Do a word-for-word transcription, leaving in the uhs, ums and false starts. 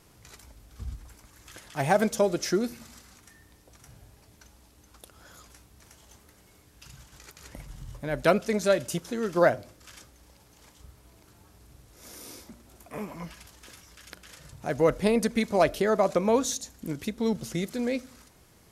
I haven't told the truth. And I've done things that I deeply regret. I brought pain to people I care about the most, and the people who believed in me.